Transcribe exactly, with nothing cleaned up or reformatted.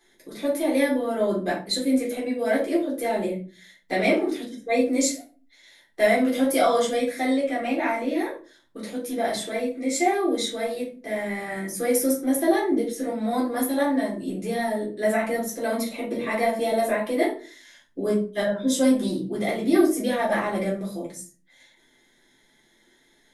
وتحطي عليها بهارات بقى، شوفي انت بتحبي بهارات ايه وحطيها عليها. تمام، وبتحطي شويه نشا. تمام، بتحطي اه شويه خل كمان عليها. وتحطي بقى شويه نشا وشويه آه صويا صوص مثلا، دبس رمان مثلا يديها لذعه كده بسيطه لو انت بتحبي الحاجه فيها لذعه كده. وتحطي شويه دقيق وتقلبيها وتسيبيها بقى على جنب خالص.